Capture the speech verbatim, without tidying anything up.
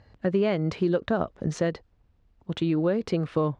At the end, he looked up and said, "What are you waiting for?"